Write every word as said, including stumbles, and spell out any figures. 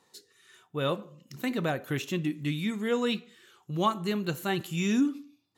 Well, think about it, Christian. Do, do you really want them to thank you?